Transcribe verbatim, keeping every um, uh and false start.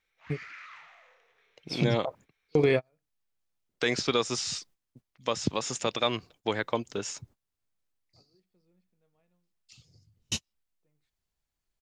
Das finde ich Ja. auch surreal. Denkst du, das ist, was, was ist da dran? Woher kommt das? Also ich persönlich bin der Meinung, ich denke